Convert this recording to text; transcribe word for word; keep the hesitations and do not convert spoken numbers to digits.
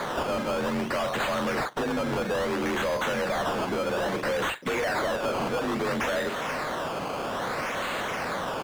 then we talked to farmers, the ability to use alternative options because they got that, uh, doing practice.